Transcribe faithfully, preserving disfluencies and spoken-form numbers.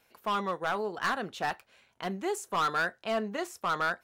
Farmer Raul Adamczyk, and this farmer, and this farmer,